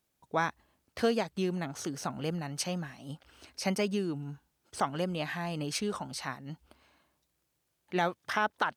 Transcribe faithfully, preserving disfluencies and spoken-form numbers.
ว่าเธออยากยืมหนังสือสองเล่มนั้นใช่ไหมฉันจะยืมสองเล่มนี้ให้ในชื่อของฉันแล้วภาพตัด